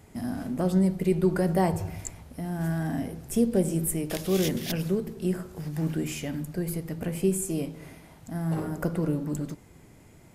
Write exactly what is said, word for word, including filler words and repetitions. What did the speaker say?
должны предугадать те позиции, которые ждут их в будущем. То есть это профессии, которые будут